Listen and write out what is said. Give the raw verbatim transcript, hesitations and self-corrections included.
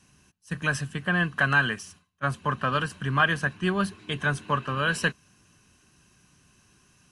Se clasifican en canales: transportadores primarios activos y transportadores secundarios.